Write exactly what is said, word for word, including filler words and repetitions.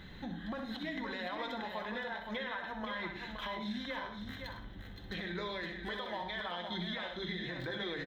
มันเหี้ยอยู่แล้วเราจะมองเขาในแง่แง่ร้ายทำไมเขาเหี้ยเห็นเลยไม่ต้องมองแง่ร้ายคือเหี้ยคือเห็นได้เลย